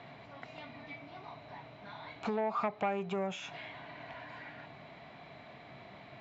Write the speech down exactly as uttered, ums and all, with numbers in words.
плохо пойдешь